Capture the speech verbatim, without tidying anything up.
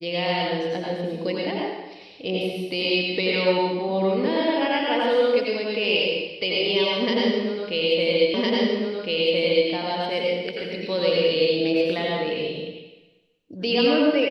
llegar a los, a los cincuenta, este, pero por una rara razón que fue que tenía un alumno que se, un alumno que se dedicaba a hacer este tipo de mezclas de, digamos, de